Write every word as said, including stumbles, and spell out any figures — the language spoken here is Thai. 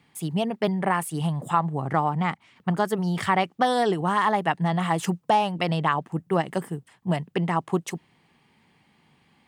สีเมษมันเป็นราศีแห่งความหัวร้อนน่ะมันก็จะมีคาแรคเตอร์หรือว่าอะไรแบบนั้นนะคะชุบแป้งไปในดาวพุธด้วยก็คือเหมือนเป็นดาวพุธชุบ